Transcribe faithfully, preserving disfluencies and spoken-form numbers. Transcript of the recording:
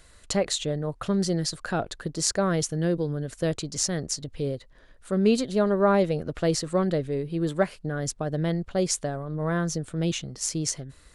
texture nor clumsiness of cut could disguise the nobleman of thirty descents, it appeared, for immediately on arriving at the place of rendezvous he was recognized by the men placed there on Morin's information to seize him.